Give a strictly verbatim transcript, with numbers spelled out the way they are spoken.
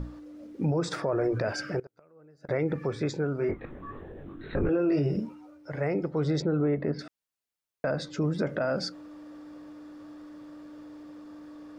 most following tasks. And the third one is ranked positional weight. Similarly, ranked positional weight is task. Choose the task